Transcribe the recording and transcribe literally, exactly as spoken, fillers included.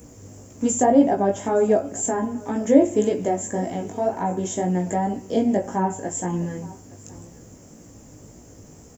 We studied about Chao Yoke San, Andre Philip Desker, and Paul Abisheganaden in the class assignment.